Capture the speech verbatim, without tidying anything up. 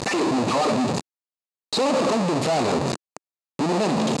من حوادث صوت تقدم فعلا المهم